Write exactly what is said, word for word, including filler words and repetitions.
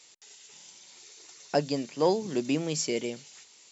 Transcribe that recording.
агент лол любимые серии